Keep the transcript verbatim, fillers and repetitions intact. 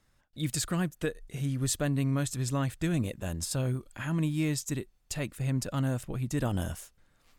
You've described that he was spending most of his life doing it then, so how many years did it take for him to unearth what he did unearth?